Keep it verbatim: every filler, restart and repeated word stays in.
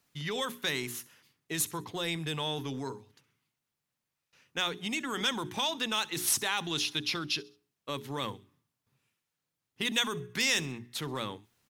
your faith is proclaimed in all the world. Now, you need to remember, Paul did not establish the church of Rome. He had never been to Rome.